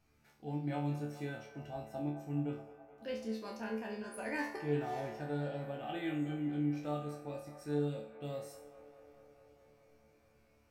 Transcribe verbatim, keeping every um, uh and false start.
Und wir haben uns jetzt hier spontan zusammengefunden. Richtig spontan, kann ich nur sagen. Genau, ich hatte äh, bei der Anni im, im, im Status quasi gesehen, dass